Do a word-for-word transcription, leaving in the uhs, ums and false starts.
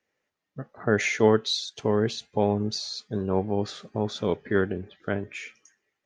Her short stories, poems and novels also appeared in French.